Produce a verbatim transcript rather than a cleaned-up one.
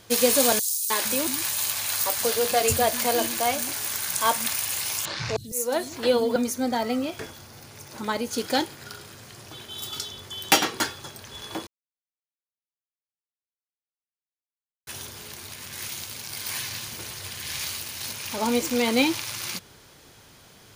तरीके से बनाती हूँ, आपको जो तरीका अच्छा लगता है आप व्यूअर्स। ये होगा, हम इसमें डालेंगे हमारी चिकन। अब हम इसमें मैंने